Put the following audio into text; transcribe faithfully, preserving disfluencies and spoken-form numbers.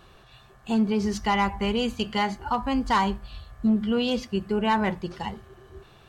Entre sus características, OpenType incluye escritura vertical.